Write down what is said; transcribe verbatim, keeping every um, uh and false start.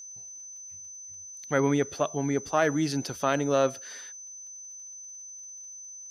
Right? When we apply when we apply reason to finding love,